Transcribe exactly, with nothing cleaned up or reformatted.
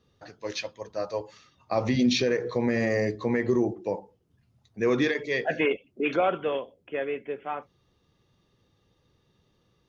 che poi ci ha portato a vincere come, come gruppo. Devo dire che... Ricordo che avete fatto